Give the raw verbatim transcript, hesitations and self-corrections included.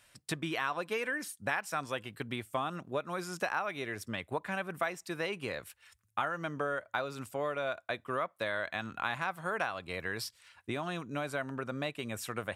to be alligators? That sounds like it could be fun. What noises do alligators make? What kind of advice do they give? I remember I was in Florida. I grew up there, and I have heard alligators. The only noise I remember them making is sort of a